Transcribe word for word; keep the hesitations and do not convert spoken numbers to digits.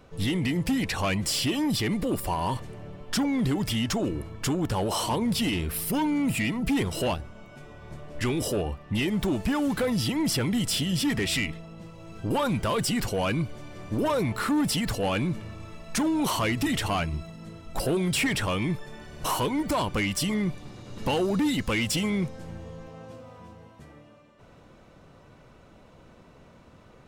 引领地产前沿步伐，中流砥柱主导行业风云变幻。荣获年度标杆影响力企业的是万达集团、万科集团、中海地产、孔雀城、恒大北京、保利北京。